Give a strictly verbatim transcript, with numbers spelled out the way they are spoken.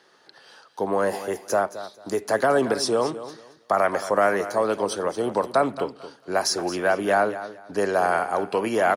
como es esta destacada inversión para mejorar el estado de conservación y, por tanto, la seguridad vial de la autovía